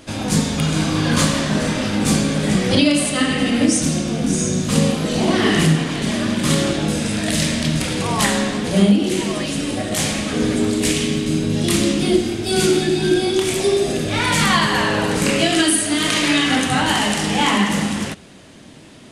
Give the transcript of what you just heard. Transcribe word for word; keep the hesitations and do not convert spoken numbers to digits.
And you guys snap your fingers? Yeah. Ready?